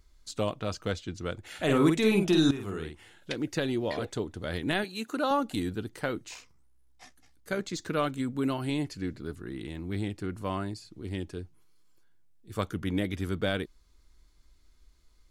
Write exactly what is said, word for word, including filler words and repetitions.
start to ask questions about it. Anyway, we're, we're doing, doing delivery. delivery. Let me tell you what cool. I talked about here. Now, you could argue that a coach, coaches could argue we're not here to do delivery, Ian. We're here to advise. We're here to, if I could be negative about it,